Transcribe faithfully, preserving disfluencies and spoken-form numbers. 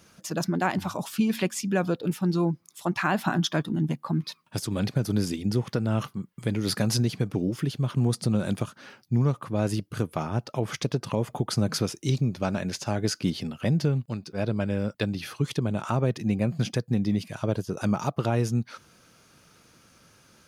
Dass man da einfach auch viel flexibler wird und von so Frontalveranstaltungen wegkommt. Hast du manchmal so eine Sehnsucht danach, wenn du das Ganze nicht mehr beruflich machen musst, sondern einfach nur noch quasi privat auf Städte drauf guckst und sagst, was irgendwann eines Tages gehe ich in Rente und werde meine dann die Früchte meiner Arbeit in den ganzen Städten, in denen ich gearbeitet habe, einmal abreisen.